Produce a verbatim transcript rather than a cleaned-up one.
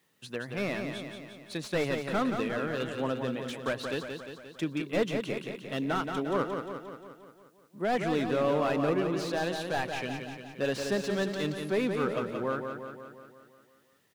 their hands, since they had come there, as one of them expressed it, to be educated and not to work. Gradually, though, I noted with satisfaction that a sentiment in favor of work